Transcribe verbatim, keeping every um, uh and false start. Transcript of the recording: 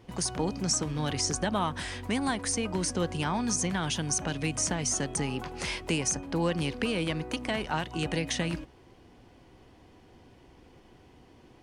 putnu un norises dabā, vienlaikus iegūstot jaunas zināšanas par vides aizsardzību. Tiesa, torņi ir pieejami tikai ar iepriekšēju